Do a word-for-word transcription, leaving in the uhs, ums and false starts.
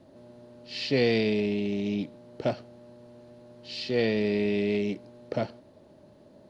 shape, shape.